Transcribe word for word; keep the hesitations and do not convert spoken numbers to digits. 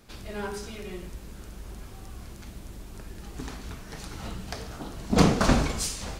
And I'm Steven.